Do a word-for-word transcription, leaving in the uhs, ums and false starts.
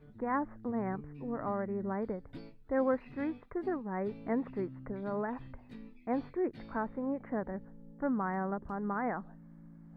Gas lamps were already lighted. There were streets to the right and streets to the left, and streets crossing each other for mile upon mile.